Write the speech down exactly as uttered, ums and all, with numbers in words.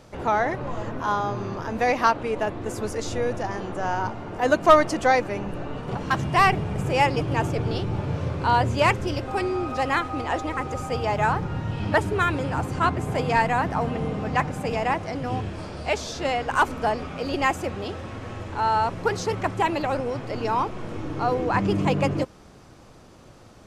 Car. Um, I'm very happy that this was issued and uh, I look forward to driving. أختار السيارة اللي تناسبني. زيارتي لكل جناح من أجنحة السيارات، بسمع من أصحاب السيارات أو من ملاك السيارات إنه إيش الأفضل اللي يناسبني. كل شركة بتعمل عروض اليوم وأكيد حيقدم